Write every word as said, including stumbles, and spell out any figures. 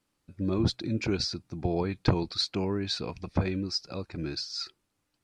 What most interested the boy told the stories of the famous alchemists.